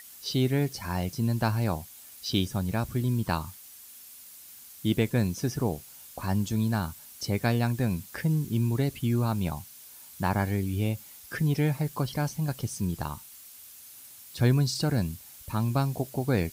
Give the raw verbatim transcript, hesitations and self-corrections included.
시를 잘 짓는다 하여 시선이라 불립니다. 이백은 스스로 관중이나 제갈량 등 큰 인물에 비유하며 나라를 위해 큰 일을 할 것이라 생각했습니다. 젊은 시절은 방방곡곡을